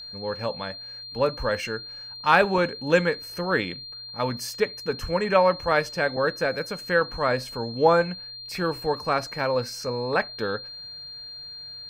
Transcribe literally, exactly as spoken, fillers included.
and Lord help my blood pressure, I would limit three. I would stick to the twenty dollar price tag where it's at. That's a fair price for one Tier four class catalyst selector.